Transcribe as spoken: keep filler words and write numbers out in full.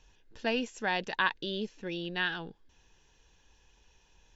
Place red at e three now.